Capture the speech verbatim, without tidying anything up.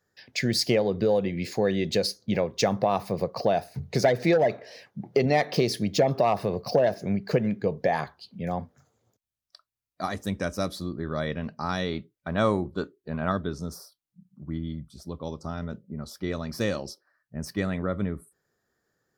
true scalability before you just, you know, jump off of a cliff. Because I feel like in that case, we jumped off of a cliff and we couldn't go back, you know? I think that's absolutely right. And I, I know that in our business, we just look all the time at, you know, scaling sales and scaling revenue